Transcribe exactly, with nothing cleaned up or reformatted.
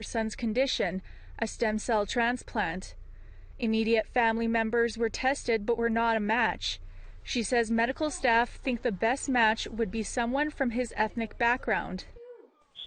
son's condition, a stem cell transplant. Immediate family members were tested but were not a match. She says medical staff think the best match would be someone from his ethnic background.